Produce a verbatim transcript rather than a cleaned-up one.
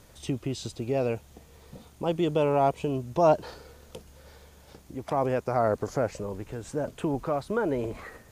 two pieces together might be a better option, but you'll probably have to hire a professional because that tool costs money.